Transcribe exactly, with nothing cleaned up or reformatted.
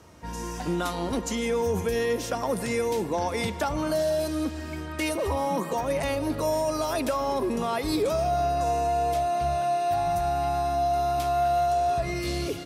Nắng chiều về sao diều gọi trăng lên, tiếng hò gọi em cô lái đò ngày ơi.